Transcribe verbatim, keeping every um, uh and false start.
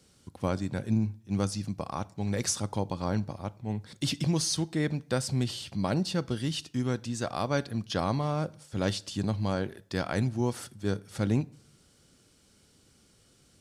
quasi einer in, invasiven Beatmung, einer extrakorporalen Beatmung. Ich, ich muss zugeben, dass mich mancher Bericht über diese Arbeit im JAMA, vielleicht hier nochmal der Einwurf, wir verlinken